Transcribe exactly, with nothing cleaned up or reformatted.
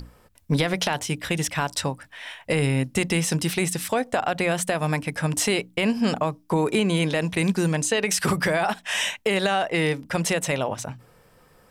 Jeg vil klar til kritisk hard talk. Det er det, som de fleste frygter, og det er også der, hvor man kan komme til enten at gå ind i en eller anden blindgyde, man selv ikke skulle gøre, eller øh, komme til at tale over sig.